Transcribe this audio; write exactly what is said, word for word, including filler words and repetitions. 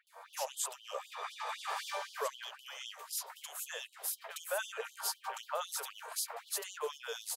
Also known from the players, defenders, defenders, customers, stakeholders,